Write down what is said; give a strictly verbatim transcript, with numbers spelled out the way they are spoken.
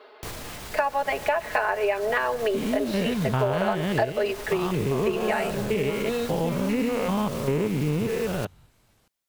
Cafodd ei garcharu am naw mis yn syth y goron yr wyddgrug ddiniau.